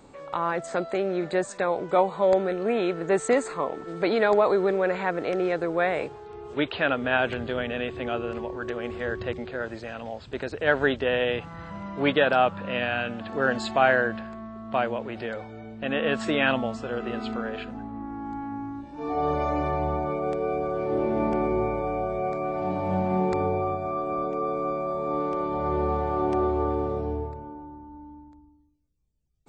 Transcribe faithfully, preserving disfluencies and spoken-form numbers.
Uh, it's something you just don't go home and leave. This is home. But you know what? We wouldn't want to have it any other way. We can't imagine doing anything other than what we're doing here, taking care of these animals, because every day we get up and we're inspired by what we do. And it's the animals that are the inspiration.